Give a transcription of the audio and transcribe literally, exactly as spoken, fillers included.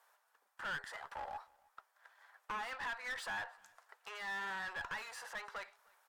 For example, I am happier set, and I used to think, like,